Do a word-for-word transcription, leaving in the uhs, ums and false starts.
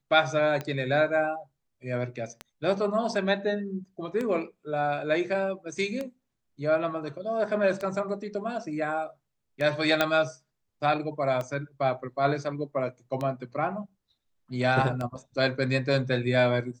pasa a quien le ladra y a ver qué hace. Los otros no, se meten, como te digo, la, la hija me sigue y ahora nada más dijo, no, déjame descansar un ratito más y ya, ya después ya nada más salgo para hacer, para prepararles algo para que coman temprano y ya nada más estoy al pendiente entre el día a ver